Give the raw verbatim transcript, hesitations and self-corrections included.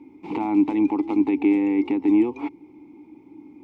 tan, tan importante que, que ha tenido.